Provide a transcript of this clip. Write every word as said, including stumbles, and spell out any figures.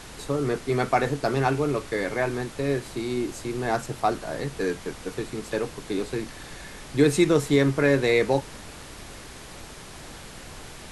Eso me y me parece también algo en lo que realmente sí sí me hace falta, ¿eh? Te te te soy sincero, porque yo soy yo he sido siempre de bo